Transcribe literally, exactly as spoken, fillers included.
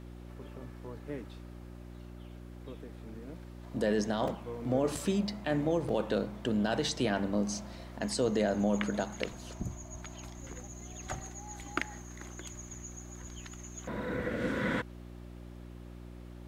There is now more feed and more water to nourish the animals, and so they are more productive.